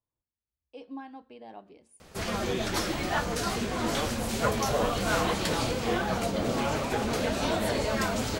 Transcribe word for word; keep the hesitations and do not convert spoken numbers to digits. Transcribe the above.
it might not be that obvious.